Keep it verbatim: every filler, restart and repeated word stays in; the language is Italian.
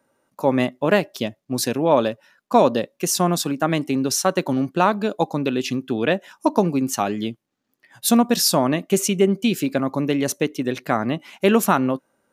come orecchie, museruole, code che sono solitamente indossate con un plug o con delle cinture o con guinzagli. Sono persone che si identificano con degli aspetti del cane e lo fanno